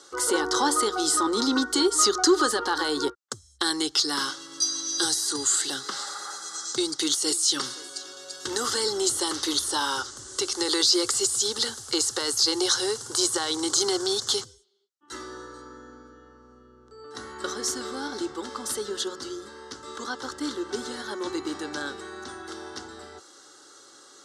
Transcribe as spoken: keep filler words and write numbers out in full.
C'est à trois services en illimité sur tous vos appareils. Un éclat, un souffle, une pulsation. Nouvelle Nissan Pulsar. Technologie accessible, espace généreux, design dynamique. Recevoir les bons conseils aujourd'hui pour apporter le meilleur à mon bébé demain.